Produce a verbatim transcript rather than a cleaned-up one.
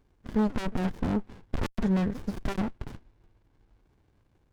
Free paper for continents is brought.